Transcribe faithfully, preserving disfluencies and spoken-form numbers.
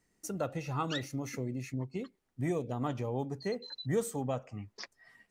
سم دا پیش همه شما شاهدی شما که بیا دما جواب بده بیا صحبت کنیم